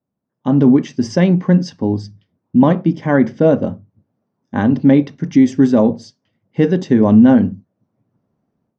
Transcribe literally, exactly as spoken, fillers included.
under which the same principles might be carried further and made to produce results hitherto unknown.